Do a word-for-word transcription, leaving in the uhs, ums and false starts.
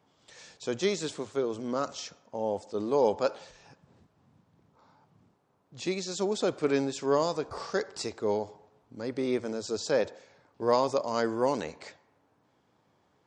So Jesus fulfills much of the law, but Jesus also put in this rather cryptic, or maybe even, as I said, rather ironic